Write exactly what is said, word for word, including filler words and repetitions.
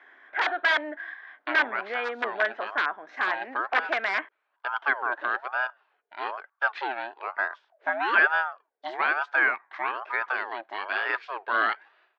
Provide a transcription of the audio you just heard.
เธอจะเป็นหนึ่งในหมู่มวลสาวๆของฉันโอเคไหม